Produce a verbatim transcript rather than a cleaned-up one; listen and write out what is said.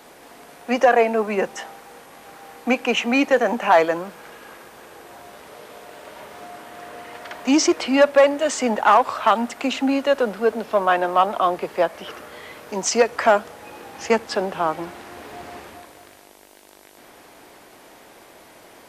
wieder renoviert, mit geschmiedeten Teilen. Diese Türbänder sind auch handgeschmiedet und wurden von meinem Mann angefertigt, in circa vierzehn Tagen.